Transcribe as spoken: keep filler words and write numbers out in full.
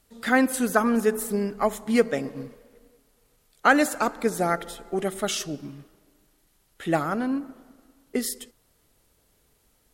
kein Zusammensitzen auf Bierbänken. Alles abgesagt oder verschoben. Planen ist